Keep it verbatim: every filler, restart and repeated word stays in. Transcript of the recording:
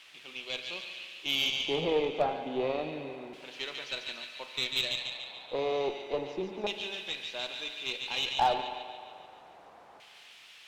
el universo y que también prefiero pensar que no, porque mira, eh, el simple hecho de pensar de que hay algo